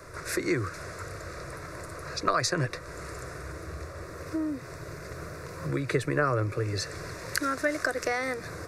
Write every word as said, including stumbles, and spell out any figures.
For you. It's nice, isn't it? Mm. Will you kiss me now, then, please? Oh, I've really got to get in.